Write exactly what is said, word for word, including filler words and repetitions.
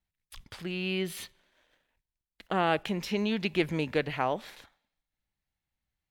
Please uh, continue to give me good health.